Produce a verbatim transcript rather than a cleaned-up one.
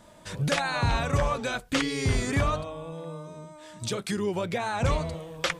Дорога вперед, Джокеру в огород.